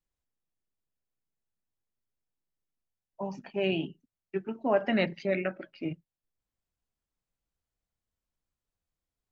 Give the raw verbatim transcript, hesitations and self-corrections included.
Ok, yo creo que voy a tener que verlo porque